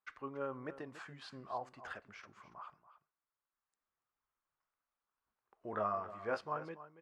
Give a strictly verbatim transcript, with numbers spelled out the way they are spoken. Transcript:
Sprünge mit den Füßen auf die Treppenstufe machen. Oder wie wär's mal mit